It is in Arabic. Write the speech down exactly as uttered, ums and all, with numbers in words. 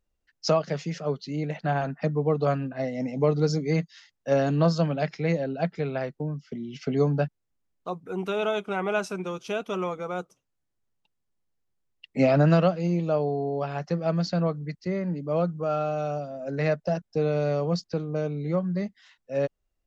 سواء خفيف او تقيل. احنا هنحب برضو هن يعني برضو لازم ايه، آه، ننظم الاكل الاكل اللي هيكون في ال... في اليوم ده. طب انت ايه رأيك، نعملها سندوتشات ولا وجبات؟ يعني انا رايي لو هتبقى مثلا وجبتين، يبقى وجبه اللي هي بتاعت آه، وسط ال- اليوم دي،